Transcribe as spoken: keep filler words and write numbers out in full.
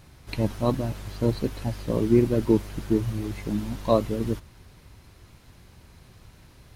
شرکتها بر اساس تصاویر و گفتگوهای شما قادر به